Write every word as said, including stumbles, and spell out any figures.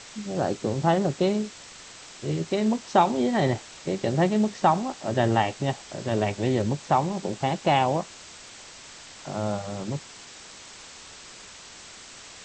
Với lại Cường thấy là cái cái, cái mức sống như thế này nè, cái cảm thấy cái mức sống á, ở Đà Lạt nha, ở Đà Lạt bây giờ mức sống cũng khá cao á. Ờ, mức